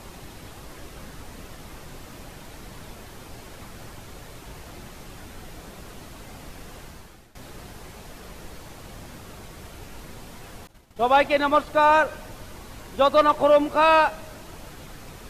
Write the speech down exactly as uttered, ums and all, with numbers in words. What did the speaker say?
সবাইকে নমস্কার। যতন করমখা